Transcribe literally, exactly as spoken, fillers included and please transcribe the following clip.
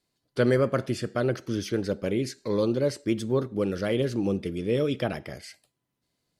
També va participar en exposicions a París, Londres, Pittsburgh, Buenos Aires, Montevideo i Caracas.